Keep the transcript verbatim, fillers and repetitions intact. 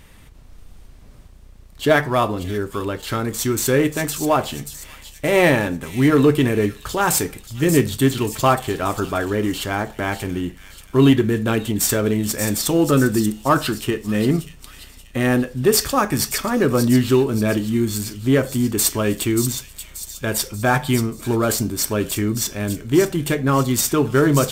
Jack Roblin here for Electronics U S A. Thanks for watching. And we are looking at a classic vintage digital clock kit offered by Radio Shack back in the early to mid nineteen seventies and sold under the Archer kit name. And this clock is kind of unusual in that it uses V F D display tubes. That's vacuum fluorescent display tubes, and V F D technology is still very much